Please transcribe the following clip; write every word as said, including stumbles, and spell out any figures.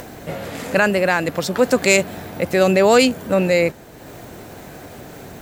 Grande, grande. Por supuesto que este, donde voy, donde